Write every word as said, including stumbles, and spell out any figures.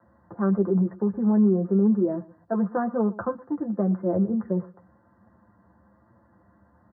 counted in his forty-one years in India, a recital of constant adventure and interest.